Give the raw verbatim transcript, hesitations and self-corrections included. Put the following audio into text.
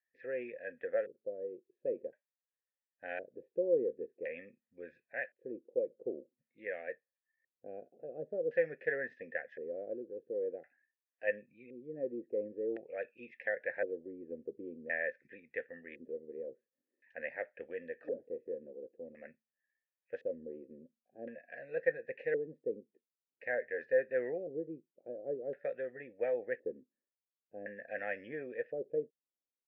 three and developed by Sega. Uh, the story of this game was actually quite cool. Yeah, I, uh, I felt the same with Killer Instinct, actually. I, I looked at the story of that. And you, you know these games, they all, like, each character has a reason for being there. It's a completely different reason to everybody else. And they have to win the competition or the tournament for some reason. And and looking at the Killer Instinct characters, they they were all really, I, I felt they were really well written. And and I knew if I played